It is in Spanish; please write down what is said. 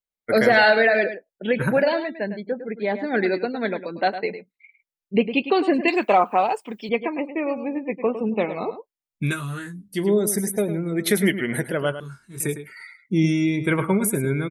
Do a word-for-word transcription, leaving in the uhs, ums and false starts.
O sea, a ver, a ver, recuérdame tantito porque ya se me olvidó cuando me lo contaste. ¿De qué call center te trabajabas? Porque ya cambiaste dos veces de call center, ¿no? No, llevo, solo estaba en uno. De hecho, es mi primer trabajo. Ese. Y trabajamos en uno